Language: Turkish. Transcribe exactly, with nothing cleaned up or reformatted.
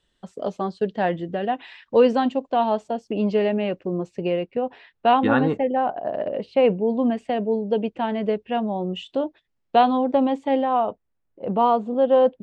asansörü tercih ederler. O yüzden çok daha hassas bir inceleme yapılması gerekiyor. Ben bu Yani mesela e, şey Bolu, mesela Bolu'da bir tane deprem olmuştu. Ben orada mesela e, bazıları